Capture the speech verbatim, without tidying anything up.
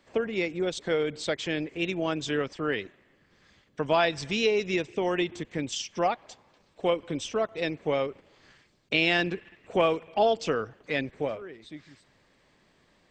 thirty-eight U S Code Section eighty-one oh three provides V A the authority to construct, quote, construct, end quote, and, quote, alter, end quote.